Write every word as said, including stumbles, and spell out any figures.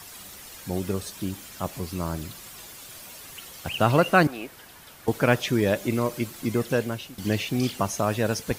moudrosti a poznání. A tahle ta nit pokračuje i, no, i, i do té naší dnešní pasáže, respektive